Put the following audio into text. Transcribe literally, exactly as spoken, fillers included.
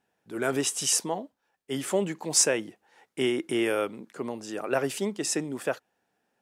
de l'investissement et ils font du conseil. Et, et euh, comment dire, Larry Fink essaie de nous faire